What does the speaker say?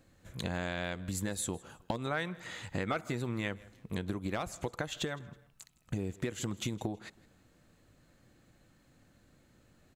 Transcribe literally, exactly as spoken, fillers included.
biznesu online. Marcin jest u mnie drugi raz w podcaście. W pierwszym odcinku